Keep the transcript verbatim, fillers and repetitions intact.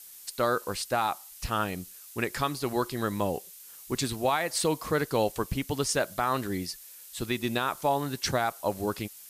start or stop time when it comes to working remote, which is why it's so critical for people to set boundaries so they do not fall into the trap of working